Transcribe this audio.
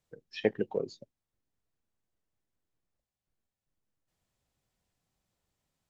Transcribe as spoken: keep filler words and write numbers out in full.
بشكل كويس.